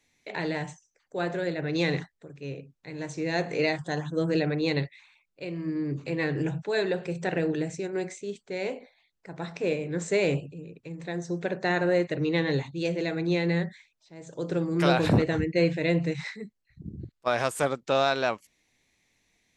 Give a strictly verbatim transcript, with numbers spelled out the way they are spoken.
a las cuatro de la mañana, porque en la ciudad era hasta las dos de la mañana. En, en a- los pueblos que esta regulación no existe, capaz que, no sé, eh, entran súper tarde, terminan a las diez de la mañana, ya es otro mundo Claro, completamente diferente. podés hacer toda la